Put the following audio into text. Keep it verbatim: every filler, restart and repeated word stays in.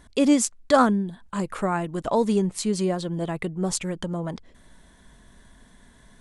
"It is done!" I cried with all the enthusiasm that I could muster at the moment.